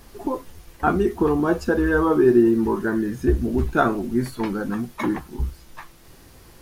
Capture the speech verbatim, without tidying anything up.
ko amikoro make ariyo yababereye imbogamizi mu gutanga ubwisungane mu kwivuza.